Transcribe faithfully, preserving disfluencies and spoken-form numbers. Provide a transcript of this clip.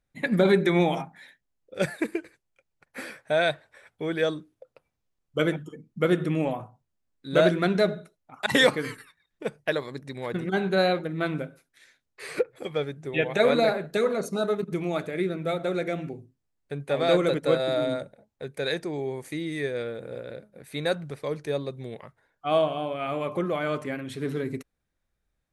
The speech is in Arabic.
باب الدموع. ها، قول يلا. باب الد... باب الدموع. باب لا. المندب. حاجه ايوه. كده. حلوه باب الدموع دي. المندب المندب. باب هي الدموع بقول الدولة لك. الدولة اسمها باب الدموع تقريبا، ده دولة جنبه. انت أو بقى انت دولة انت بتودي ليه. انت لقيته في في ندب، فقلت يلا دموع. اه اه، هو كله عياط يعني، مش هتفرق كتير.